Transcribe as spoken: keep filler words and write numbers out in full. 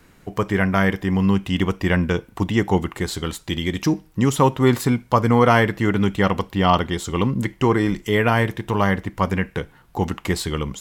മുപ്പത്തിരണ്ടായിരത്തി മുന്നൂറ്റി ഇരുപത്തിരണ്ട് പുതിയ കോവിഡ് കേസുകൾ സ്ഥിരീകരിച്ചു. ന്യൂ സൗത്ത് വെയിൽസിൽ പതിനോരായിരത്തി ഒരുന്നൂറ്റി അറുപത്തിയാറ് കേസുകളും വിക്ടോറിയയിൽ ഏഴായിരത്തി തൊള്ളായിരത്തി പതിനെട്ട് കോവിഡ് കേസുകളും